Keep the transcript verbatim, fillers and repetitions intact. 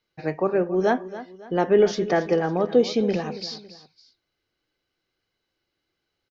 recorreguda, la velocitat de la moto i similars.